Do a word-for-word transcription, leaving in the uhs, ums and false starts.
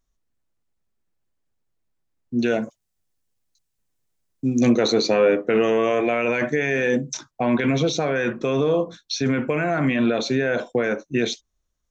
Ya. Nunca se sabe, pero la verdad que, aunque no se sabe todo, si me ponen a mí en la silla de juez y